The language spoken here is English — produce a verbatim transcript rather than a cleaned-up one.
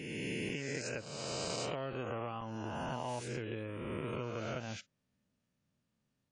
It started around